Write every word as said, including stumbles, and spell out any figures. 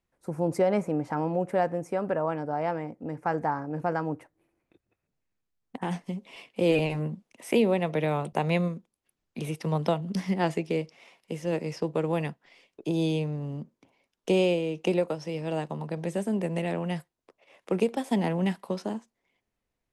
sus funciones y me llamó mucho la atención, pero bueno, todavía me, me falta, me falta mucho. Ah, eh, sí, bueno, pero también hiciste un montón, así que eso es súper bueno. Y mm, qué, qué loco, sí, es verdad, como que empezás a entender algunas, ¿por qué pasan algunas cosas?